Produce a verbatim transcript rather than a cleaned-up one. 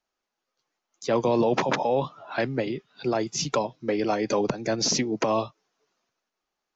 有個老婆婆喺荔枝角美麗道等緊小巴